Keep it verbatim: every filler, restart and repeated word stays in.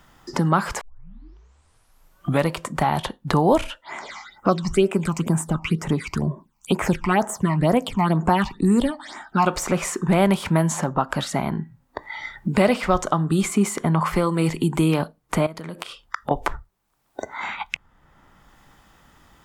De macht werkt daardoor, wat betekent dat ik een stapje terug doe. Ik verplaats mijn werk naar een paar uren waarop slechts weinig mensen wakker zijn. Berg wat ambities en nog veel meer ideeën tijdelijk op.